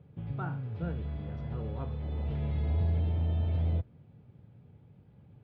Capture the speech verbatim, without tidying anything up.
Pak, sorry, nggak saya hello up.